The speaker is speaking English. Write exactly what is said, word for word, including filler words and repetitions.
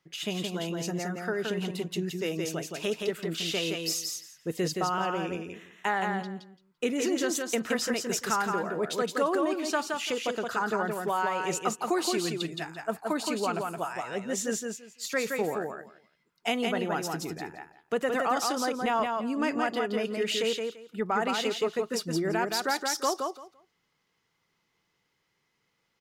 changelings, and they're encouraging him to do things like take different shapes with his body. And it isn't just impersonate this condor, which like go and make yourself shaped like a condor and fly is, of course you would do that. Of course you want to fly. Like this is straightforward. Anybody wants to do that. But that they're also like, now you might want to make your shape, your body shape look like this weird abstract sculpt.